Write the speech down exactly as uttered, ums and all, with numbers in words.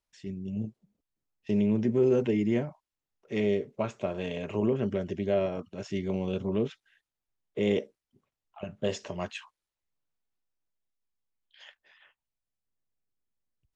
Sin ningún, sin ningún tipo de duda te diría eh, pasta de rulos, en plan típica así como de rulos, eh, al pesto, macho.